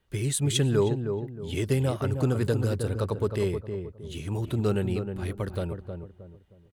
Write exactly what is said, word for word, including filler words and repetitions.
Space మిషన్లో ఏదైనా అనుకున్న విధంగా జరగకపోతే ఏమవుతుందోనని భయపడతాను.